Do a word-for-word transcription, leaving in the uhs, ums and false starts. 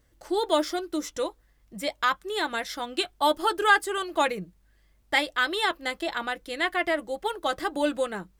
খুব অসন্তুষ্ট যে আপনি আমার সঙ্গে অভদ্র আচরণ করেন, তাই আমি আপনাকে আমার কেনাকাটার গোপন কথা বলব না।